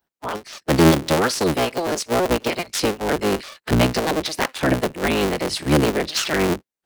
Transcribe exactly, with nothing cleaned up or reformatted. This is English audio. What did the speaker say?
Um, but then the dorsal vagal is where we get into more the amygdala, which is that part of the brain that is really registering